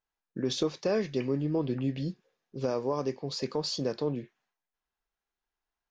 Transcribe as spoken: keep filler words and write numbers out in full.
Le sauvetage des monuments de Nubie va avoir des conséquences inattendues.